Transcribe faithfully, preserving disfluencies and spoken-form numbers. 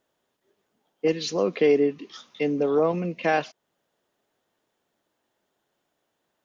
It is located in the Roman Catholic